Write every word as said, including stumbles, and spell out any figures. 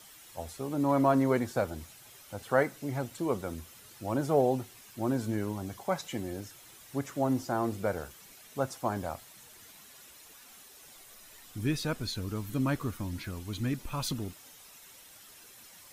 Also the Neumann U eighty-seven. That's right, we have two of them. One is old, one is new, and the question is, which one sounds better? Let's find out. This episode of The Microphone Show was made possible